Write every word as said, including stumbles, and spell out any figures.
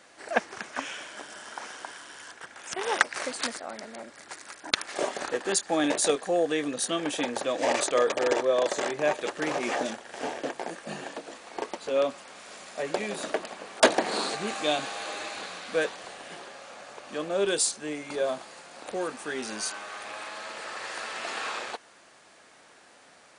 It's like a Christmas ornament. At this point, it's so cold, even the snow machines don't want to start very well, so we have to preheat them. So, I use a heat gun, but you'll notice the uh, cord freezes.